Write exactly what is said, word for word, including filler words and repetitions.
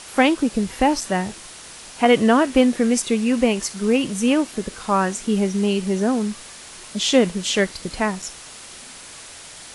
frankly confess that, had it not been for Mister Ewbank's great zeal for the cause he has made his own, I should have shirked the task.